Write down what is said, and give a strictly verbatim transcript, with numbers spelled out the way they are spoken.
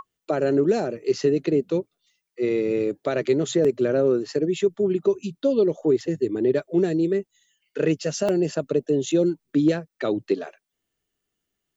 para anular ese decreto, eh, para que no sea declarado de servicio público, y todos los jueces, de manera unánime, rechazaron esa pretensión vía cautelar.